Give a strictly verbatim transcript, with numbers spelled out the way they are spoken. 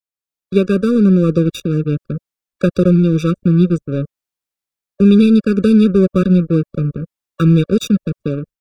Я гадала на молодого человека, которому мне ужасно не везло. У меня никогда не было парня-бойфренда, а мне очень хотелось.